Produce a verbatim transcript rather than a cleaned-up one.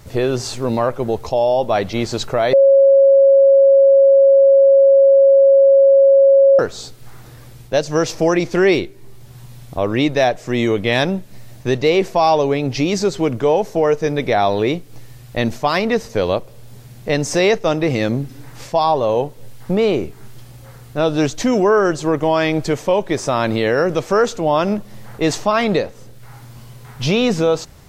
His remarkable call by Jesus Christ. That's verse forty-three. I'll read that for you again. The day following, Jesus would go forth into Galilee, and findeth Philip, and saith unto him, Follow me. Now there's two words we're going to focus on here. The first one is findeth. Jesus